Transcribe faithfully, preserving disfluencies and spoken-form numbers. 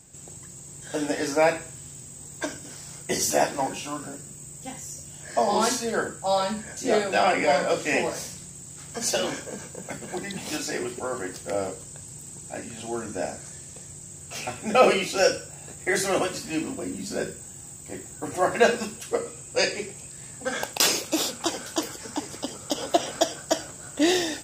And is that is that no sugar? Yes. Oh, on, syrup. On, two, yeah, now I got it. Okay. Four. So, what did you just say was perfect? Uh, I just worded that. No, you said, here's what I want you to do. But wait, you said, okay, right out of the throat.